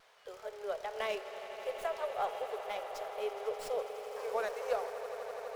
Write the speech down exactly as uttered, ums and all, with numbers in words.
từ hơn nửa năm nay, khiến giao thông ở khu vực này trở nên lộn xộn. Cô này tín hiệu.